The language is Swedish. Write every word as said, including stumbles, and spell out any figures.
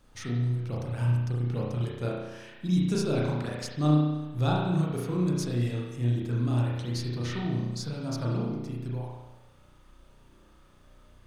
vi pratar rätt och vi pratar lite, lite sådär komplext. Men världen har befunnit sig i en, i en lite märklig situation sedan ganska lång tid tillbaka.